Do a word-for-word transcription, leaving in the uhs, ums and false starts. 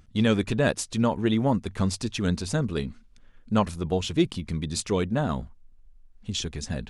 You know, the cadets do not really want the Constituent Assembly. Not if the Bolsheviki can be destroyed now. He shook his head.